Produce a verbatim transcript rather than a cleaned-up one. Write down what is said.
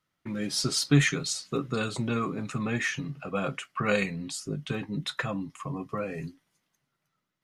I'm suspicious that there's no information about brains that didn't come from a brain.